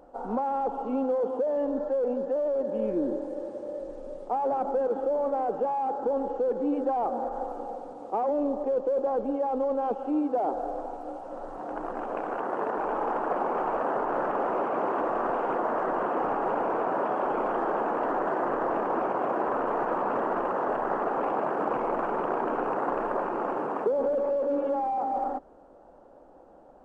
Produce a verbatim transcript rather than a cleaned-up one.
más inocente y débil, a la persona ya concebida, aunque todavía no nacida.